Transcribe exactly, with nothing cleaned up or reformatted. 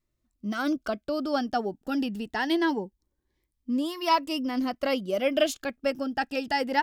ನಾನ್ ಕಟ್ಟೋದು ಅಂತ ಒಪ್ಕೊಂಡಿದ್ವಿ ತಾನೇ ನಾವು! ನೀವ್ಯಾಕೀಗ ನನ್ಹತ್ರ ಎರಡ್ರಷ್ಟ್ ಕಟ್ಬೇಕು ಅಂತ ಕೇಳ್ತಾ ಇದೀರ?!